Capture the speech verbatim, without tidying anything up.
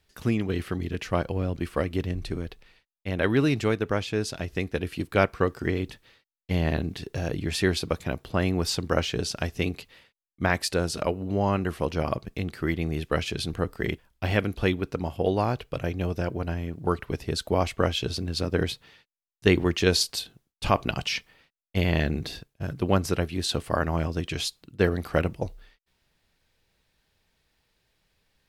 clean way for me to try oil before I get into it. And I really enjoyed the brushes. I think that if you've got Procreate and uh, you're serious about kind of playing with some brushes, I think Max does a wonderful job in creating these brushes in Procreate. I haven't played with them a whole lot, but I know that when I worked with his gouache brushes and his others, they were just top-notch. And uh, the ones that I've used so far in oil, they just, they're incredible.